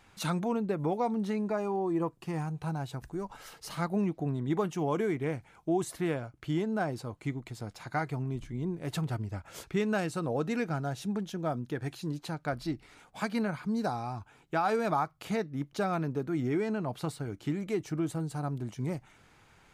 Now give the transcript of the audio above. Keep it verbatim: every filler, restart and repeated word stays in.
장 보는데 뭐가 문제인가요? 이렇게 한탄하셨고요. 사공육공님, 이번 주 월요일에 오스트리아 비엔나에서 귀국해서 자가격리 중인 애청자입니다. 비엔나에서는 어디를 가나 신분증과 함께 백신 이 차까지 확인을 합니다. 야외 마켓 입장하는데도 예외는 없었어요. 길게 줄을 선 사람들 중에